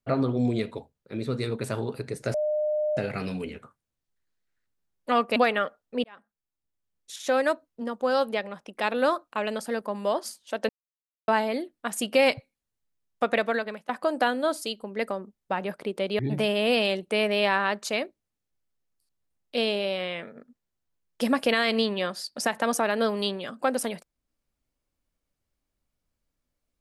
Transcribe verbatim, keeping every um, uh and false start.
agarrando algún muñeco, al mismo tiempo que, está, ju- que estás agarrando un muñeco. Ok, bueno, mira, yo no, no puedo diagnosticarlo hablando solo con vos, yo te a él, así que, pe- pero por lo que me estás contando, sí cumple con varios criterios Ujú. del T D A H, eh, que es más que nada de niños, o sea, estamos hablando de un niño. ¿Cuántos años